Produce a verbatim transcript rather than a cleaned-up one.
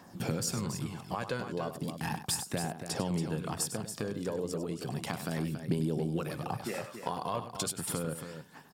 Personally, I don't love the apps that tell me that I've spent thirty dollars a week on a cafe meal or whatever. Yeah, yeah. I, I just prefer